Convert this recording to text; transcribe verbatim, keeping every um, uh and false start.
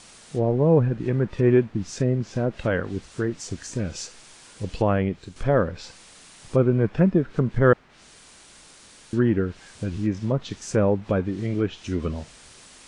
Boileau had imitated the same satire with great success, applying it to Paris, but an attentive comparison shows the reader that he is much excelled by the English Juvenal.